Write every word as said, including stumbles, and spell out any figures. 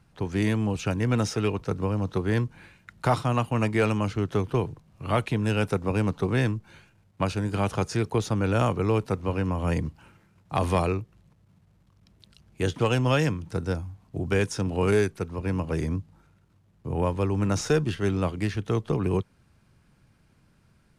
טובים, או שאני מנסה לראות את הדברים הטובים, ככה אנחנו נגיע למשהו יותר טוב. רק אם נראה את הדברים הטובים, מה שנקרא את חצי הכוס המלאה, ולא את הדברים הרעים. אבל, יש דברים רעים, אתה יודע. הוא בעצם רואה את הדברים הרעים, אבל הוא מנסה בשביל להרגיש יותר טוב, לראות